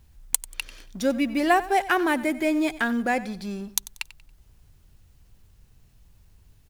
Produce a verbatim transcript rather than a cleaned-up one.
Dzobibi la ƒe amadede nye aŋgbaɖiɖi.